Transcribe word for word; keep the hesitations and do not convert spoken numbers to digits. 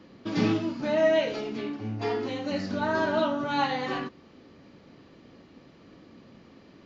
Baby, I think it's quite alright.